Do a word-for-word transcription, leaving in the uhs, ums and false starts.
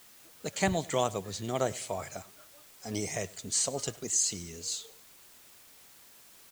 The camel driver was not a fighter, and he had consulted with seers.